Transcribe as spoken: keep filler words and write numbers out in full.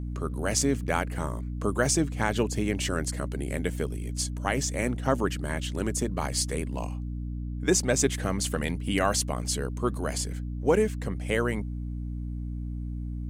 Progressive dot com. Progressive Casualty Insurance Company and Affiliates. Price and coverage match limited by state law. This message comes from N P R sponsor Progressive. What if comparing